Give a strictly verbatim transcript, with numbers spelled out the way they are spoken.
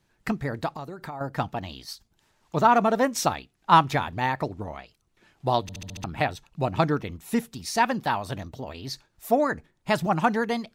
compared to other car companies. With Automotive Insight, I'm John McElroy. While G M has one hundred fifty-seven thousand employees, Ford has one hundred